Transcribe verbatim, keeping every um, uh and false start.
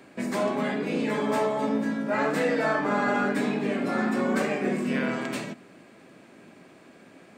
Como el mío, dame la mano y mi hermano eres ya.